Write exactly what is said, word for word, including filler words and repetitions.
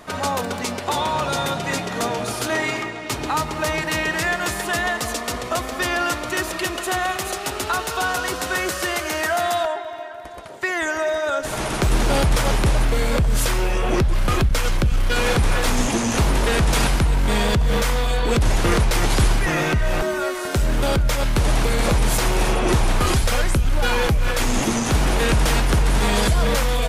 Holding all of it closely, I played it innocent, a feel of discontent. I'm finally facing it all, fearless. First blood.